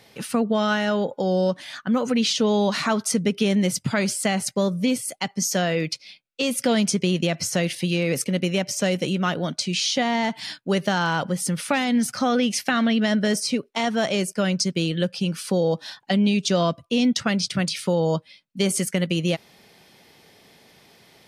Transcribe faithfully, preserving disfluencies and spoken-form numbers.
for a while, or I'm not really sure how to begin this process, well, this episode is going to be the episode for you. It's going to be the episode that you might want to share with uh, with some friends, colleagues, family members, whoever is going to be looking for a new job in twenty twenty-four. This is going to be the